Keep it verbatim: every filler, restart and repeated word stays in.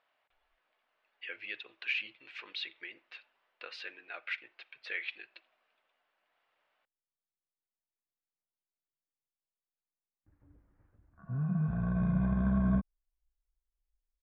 Er wird unterschieden vom Segment, das einen Abschnitt bezeichnet.